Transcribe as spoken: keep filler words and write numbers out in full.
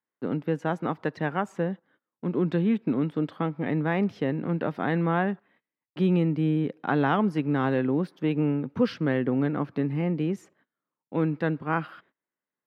und wir saßen auf der Terrasse und unterhielten uns und tranken ein Weinchen und auf einmal gingen die Alarmsignale los wegen Push-Meldungen auf den Handys und dann brach